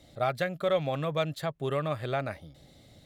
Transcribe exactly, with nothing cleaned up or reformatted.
ରାଜାଙ୍କର ମନୋବାଂଛା ପୂରଣ ହେଲା ନାହିଁ ।